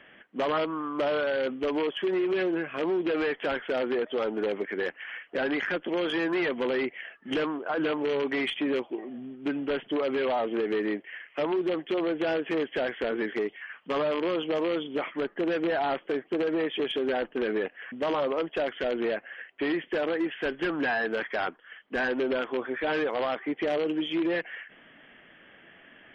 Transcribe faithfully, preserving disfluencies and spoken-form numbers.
بەڵام بە بۆچوونی من هەموو دەمێک چاکسازی ئەتوان درێ بکرێ یعنی خەت ڕۆژێ نییە بڵێ لەم لەم ڕۆ گەیشتی بنبەست و ئەبێ واز لێبێنین هەموو دەم تۆ بەجار سێ چاکسازی بکەی بەڵام ڕۆژ بە ڕۆژ زەحمەتترە بێ ئاستەکترە بێ کێشەدارترە بێ بەڵام ئەم چاکسازیە پێویستە ڕێی سەرجەم لایەنەکان دایانە ناخۆخەکانی عێراقی تیاوەربژیرێ